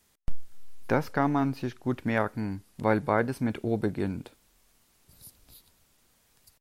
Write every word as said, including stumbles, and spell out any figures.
Das kann man sich gut merken, weil beides mit O beginnt.